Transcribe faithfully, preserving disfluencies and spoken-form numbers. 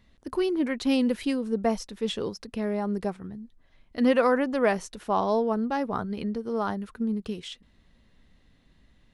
The Queen had retained a few of the best officials to carry on the government, and had ordered the rest to fall one by one into the line of communication.